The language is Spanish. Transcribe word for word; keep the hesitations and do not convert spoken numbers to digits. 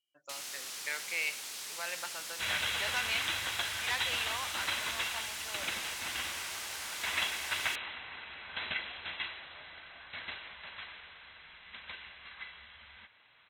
Entonces, creo que igual es bastante admirable. Yo también, mira que yo, a mí me gusta mucho.